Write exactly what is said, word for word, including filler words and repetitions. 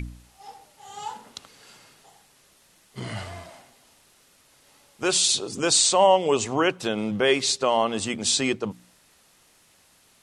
This, this song was written based on, as you can see at the